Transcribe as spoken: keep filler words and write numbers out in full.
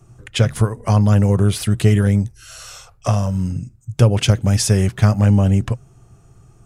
check for online orders through catering, um, double check my safe, count my money, put